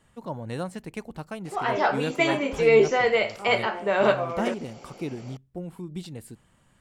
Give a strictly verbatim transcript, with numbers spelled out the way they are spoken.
とかも値段設定結構高いんですけど、あ、じゃあ、予約がいっぱいになってる 미센 ので、 シチュエーションで、え、あ、の、大連×日本風ビジネス